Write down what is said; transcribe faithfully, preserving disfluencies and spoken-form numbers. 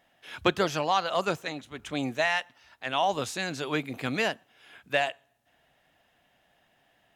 But there's a lot of other things between that and all the sins that we can commit that